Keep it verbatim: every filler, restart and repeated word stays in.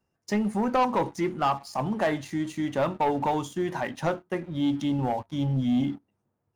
政府當局接納審計署署長報告書提出的意見和建議